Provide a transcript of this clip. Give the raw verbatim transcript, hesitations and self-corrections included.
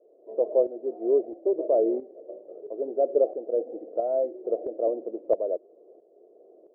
que ocorre no dia de hoje em todo o país, organizado pelas centrais sindicais, pela Central Única dos Trabalhadores.